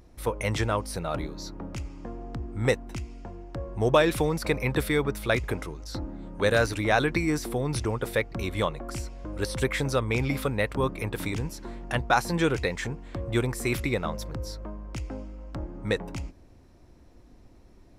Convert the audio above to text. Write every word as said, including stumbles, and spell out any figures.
for engine-out scenarios. Myth: mobile phones can interfere with flight controls, whereas reality is phones don't affect avionics. Restrictions are mainly for network interference and passenger attention during safety announcements. Myth: